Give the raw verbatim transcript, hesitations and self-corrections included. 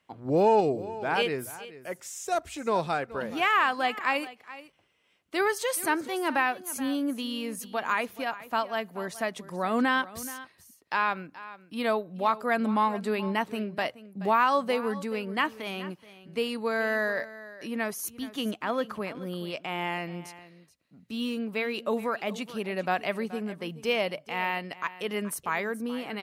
Whoa, that is, that is exceptional high praise. Yeah, like yeah, I, like I, there was just there something was just about something seeing about these, what I feel, I felt like were like such grown-ups, um, you know, walk around the mall doing nothing, but while they were doing nothing, they were, you know, speaking eloquently and being very overeducated about everything that they did, and it inspired me, and